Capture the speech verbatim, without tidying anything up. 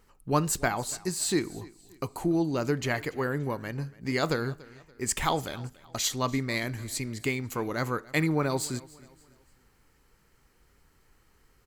One spouse is Sue, a cool leather jacket-wearing woman. The other is Calvin, a schlubby man who seems game for whatever anyone else is...